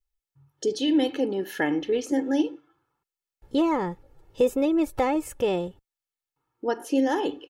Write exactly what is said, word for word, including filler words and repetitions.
Did you make a new friend recently? Yeah, his name is Daisuke. What's he like?